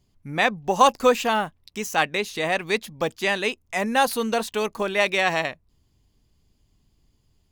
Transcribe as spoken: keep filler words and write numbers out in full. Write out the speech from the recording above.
ਮੈਂ ਬਹੁਤ ਖੁਸ਼ ਹਾਂ ਕਿ ਸਾਡੇ ਸ਼ਹਿਰ ਵਿੱਚ ਬੱਚਿਆਂ ਲਈ ਇੰਨਾ ਸੁੰਦਰ ਸਟੋਰ ਖੋਲ੍ਹਿਆ ਗਿਆ ਹੈ।